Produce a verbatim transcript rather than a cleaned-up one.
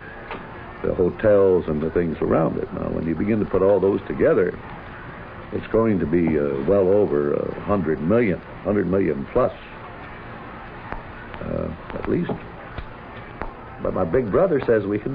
the hotels and the things around it. Now, when you begin to put all those together, it's going to be uh, well over a uh, hundred million, hundred million plus, uh, at least. But my big brother says we can